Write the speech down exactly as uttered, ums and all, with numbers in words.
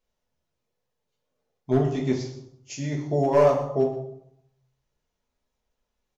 мультики с чихуа хуа